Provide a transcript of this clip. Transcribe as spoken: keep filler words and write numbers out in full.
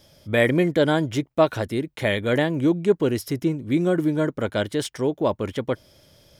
बॅडमिंटनांत जिखपा खातीर खेळगड्यांक योग्य परिस्थितींत विंगड विंगड प्रकारचे स्ट्रोक वापरचे पडटात.